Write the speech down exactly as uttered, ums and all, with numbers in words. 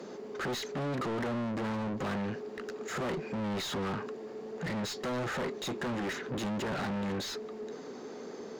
crispy golden brown bun, fried mee sua, and stir-fried chicken with ginger onions.